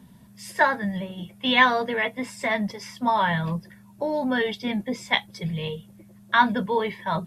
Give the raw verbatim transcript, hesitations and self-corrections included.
Suddenly the elder at the center smiled, almost imperceptibly, and the boy felt